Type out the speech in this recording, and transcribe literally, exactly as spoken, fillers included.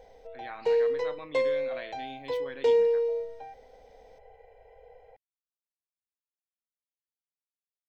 พยายามนะครับไม่ทราบว่ามีเรื่องอะไรให้ให้ช่วยได้อีกไหมครับ